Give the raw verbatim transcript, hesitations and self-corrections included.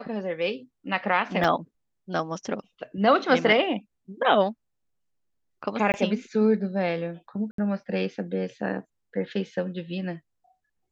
que eu reservei? Na Croácia? Não, não mostrou. Não te mostrei? Não. Como Cara, assim? Que absurdo, velho. Como que eu não mostrei saber essa perfeição divina?